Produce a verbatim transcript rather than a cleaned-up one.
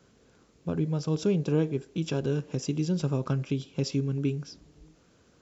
but we must also interact with each other as citizens of our country as human beings